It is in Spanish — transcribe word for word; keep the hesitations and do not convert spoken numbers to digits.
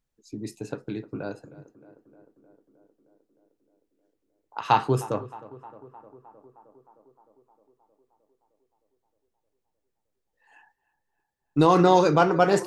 Si viste esa película. se la- se la- se la- se la- se la- se la- Ajá, justo. No, no, van, van a